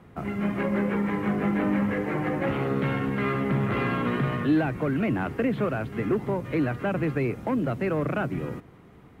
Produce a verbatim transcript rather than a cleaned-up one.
La Colmena, tres horas de lujo en las tardes de Onda Cero Radio.